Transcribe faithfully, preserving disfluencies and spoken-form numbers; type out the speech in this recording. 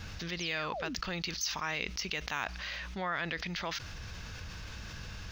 the video about the Cognitives Phi to get that more under control.